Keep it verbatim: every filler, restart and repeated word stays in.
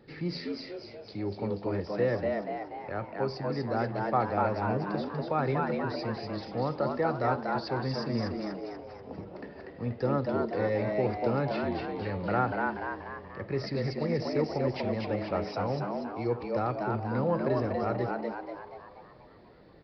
benefício que o condutor recebe é a possibilidade de pagar as multas com quarenta por cento de desconto até a data do seu vencimento. No entanto, é importante lembrar que é preciso reconhecer o cometimento da infração e optar por não apresentar